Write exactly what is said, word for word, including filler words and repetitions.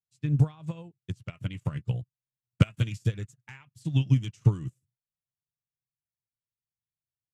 in Bravo, it's Bethany Frankel. Bethany said it's absolutely the truth.